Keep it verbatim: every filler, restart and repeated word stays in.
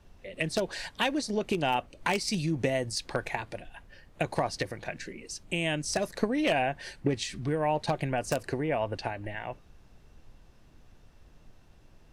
And so I was looking up I C U beds per capita across different countries. And South Korea, which we're all talking about South Korea all the time now,